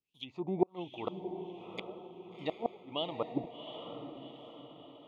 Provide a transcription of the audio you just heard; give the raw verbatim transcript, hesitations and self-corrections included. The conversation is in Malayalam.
വിശദീകരണവും കൂടെ വിമാനം